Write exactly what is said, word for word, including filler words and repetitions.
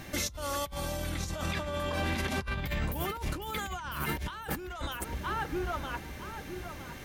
このコーナーはアフロマスアフロマス